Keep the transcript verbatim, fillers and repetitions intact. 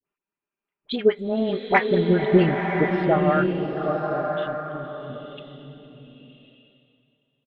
She was named after Rubin, the star of the Corporation of Smoke.